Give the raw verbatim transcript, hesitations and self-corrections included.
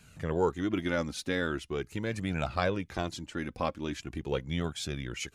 kind of work. You'll be able to get down the stairs, but can you imagine being in a highly concentrated population of people like New York City or Chicago?